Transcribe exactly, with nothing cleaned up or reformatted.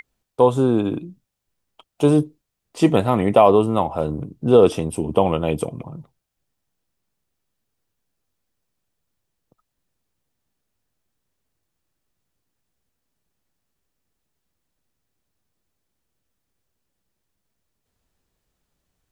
都是就是基本上你遇到的都是那种很热情主动的那种嘛。